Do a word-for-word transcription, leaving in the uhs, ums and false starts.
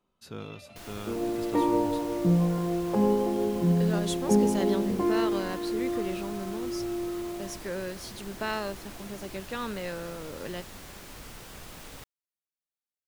ce- cette euh, détestation du mensonge? Genre, je pense que ça vient d'une peur euh, absolue que les gens me mentent. Parce que euh, si tu peux pas euh, faire confiance à quelqu'un, mais euh, la